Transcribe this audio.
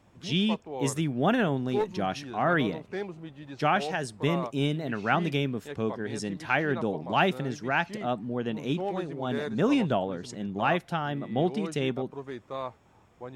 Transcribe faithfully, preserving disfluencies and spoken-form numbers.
G is the one and only Josh Arieh. Josh has been in and around the game of poker his entire adult life and has racked up more than eight point one million dollars in lifetime multi-table